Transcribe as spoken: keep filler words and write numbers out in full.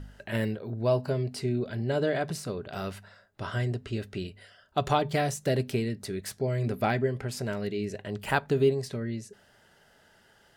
And welcome to another episode of Behind the P F P, a podcast dedicated to exploring the vibrant personalities and captivating stories